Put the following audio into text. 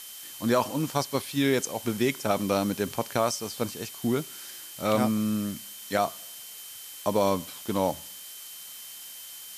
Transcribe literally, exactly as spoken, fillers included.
und ja auch unfassbar viel jetzt auch bewegt haben da mit dem Podcast. Das fand ich echt cool. Ähm, ja. ja, aber genau.